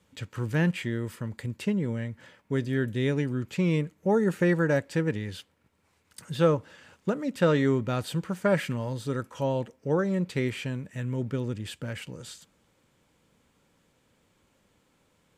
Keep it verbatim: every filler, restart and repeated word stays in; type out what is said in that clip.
to prevent you from continuing with your daily routine or your favorite activities. So let me tell you about some professionals that are called orientation and mobility specialists.